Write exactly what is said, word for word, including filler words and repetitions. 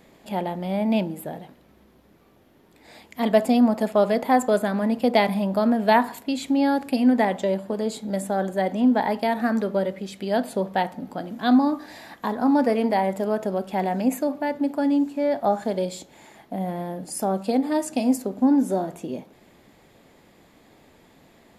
کلمه نمیذاره. البته این متفاوت هست با زمانی که در هنگام وقف پیش میاد که اینو در جای خودش مثال زدیم و اگر هم دوباره پیش بیاد صحبت میکنیم. اما الان ما داریم در ارتباط با کلمه‌ای صحبت میکنیم که آخرش ساکن هست که این سکون ذاتیه.